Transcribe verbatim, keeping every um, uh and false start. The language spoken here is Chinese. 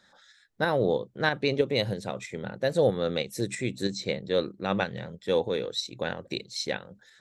那我那边就变得很少去嘛，但是我们每次去之前，就老板娘就会有习惯要点香。